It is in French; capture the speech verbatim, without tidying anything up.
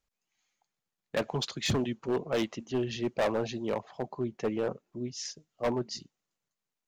La construction du pont a été dirigée par l'ingénieur franco-italien Luis Ramozzi.